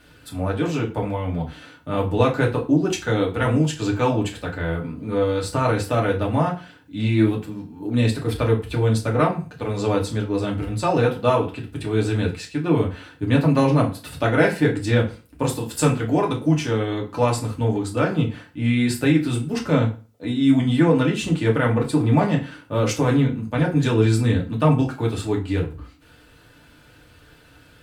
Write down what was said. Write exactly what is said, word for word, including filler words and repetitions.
С молодежи, по-моему, э, была какая-то улочка, прям улочка-закоулочка такая, э, старые-старые дома, и вот у меня есть такой второй путевой инстаграм, который называется «Мир глазами провинциала», и я туда вот какие-то путевые заметки скидываю, и у меня там должна быть фотография, где просто в центре города куча классных новых зданий, и стоит избушка, и у нее наличники, я прям обратил внимание, что они, понятное дело, резные, но там был какой-то свой герб.